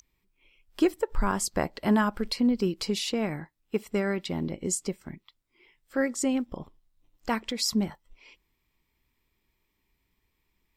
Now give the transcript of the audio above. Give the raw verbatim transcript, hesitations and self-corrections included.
Give the prospect an opportunity to share if their agenda is different. For example, Doctor Smith,